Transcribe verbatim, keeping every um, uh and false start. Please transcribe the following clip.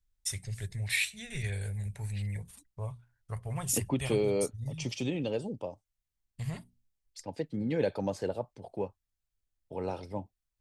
C'est complètement chié, euh, mon pauvre Nino. Tu vois. Alors pour moi, il s'est Écoute, perdu dans euh, sa tu veux vie. que je te donne une raison ou pas? Mhm. Parce qu'en fait, Nino, il a commencé le rap pourquoi? Pour l'argent.